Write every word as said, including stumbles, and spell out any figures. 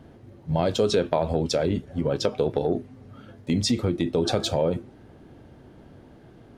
買咗隻八號仔以為執到寶，點知佢跌到七彩